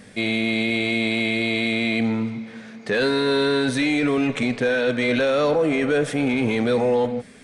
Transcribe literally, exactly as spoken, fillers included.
تنزيل الكتاب لا ريب فيه من رب